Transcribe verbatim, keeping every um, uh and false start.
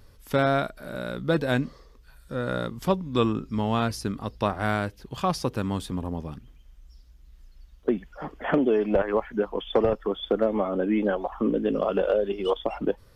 فبدءا فضل مواسم الطاعات وخاصة موسم رمضان. طيب، الحمد لله وحده والصلاة والسلام على نبينا محمد وعلى آله وصحبه